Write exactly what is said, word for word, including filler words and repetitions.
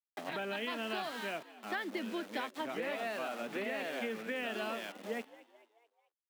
Mela jiena naħseb. Tant imbutta ħafna. Jekk vera, jekk